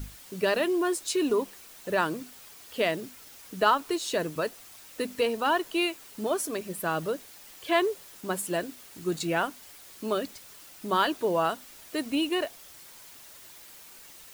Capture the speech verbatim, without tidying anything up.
گَرَن منٛز چھِ لُکھ رنٛگ، کھٮ۪ن، دعوتٕچ شربت تہٕ تہوار کہِ موسمہٕ حسابہٕ کھٮ۪ن مثلاً گجیا، مٔٹھؠ، مالپوا تہٕ دیگر۔